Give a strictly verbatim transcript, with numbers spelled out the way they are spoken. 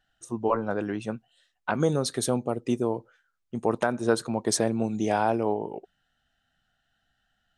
fútbol en la televisión, a menos que sea un partido importante, ¿sabes? Como que sea el mundial o